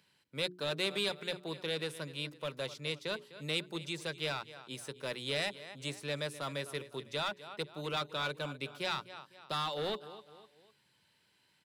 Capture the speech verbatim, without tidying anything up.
में कदें भी अपने पुत्रे दे संगीत प्रदर्शनी च नहीं पुज्जी सकिया। इस करियै जिसले मैं समय सिर पुज्जा ते पूरा कार्यक्रम दिखिया तां ओह